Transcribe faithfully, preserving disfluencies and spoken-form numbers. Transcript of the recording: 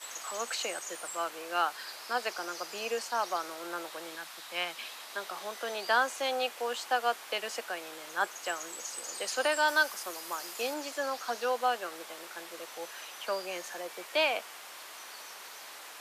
科学者やってたバービーがなぜかなんかビールサーバーの女の子になってて、なんか本当に男性にこう従ってる世界に、ね、なっちゃうんですよ。でそれがなんかそのまあ現実の過剰バージョンみたいな感じでこう表現されてて、